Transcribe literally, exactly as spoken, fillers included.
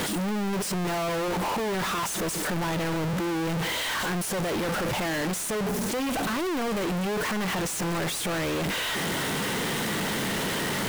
you need to know who your hospice provider would be um, so that you're prepared. So Dave, I know that you kind of had a similar story.